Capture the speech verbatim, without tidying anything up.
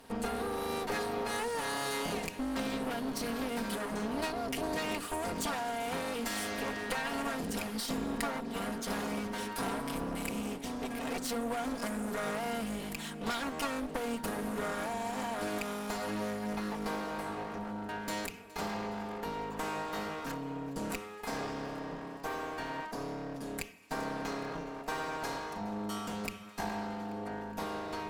วันที่มีตรงแล้วในหัวใจกดดันวันที่ฉันก็พอใจขอแค่นี้ไม่เคยจะหวังอะไรมากเกินไปกว่าเรา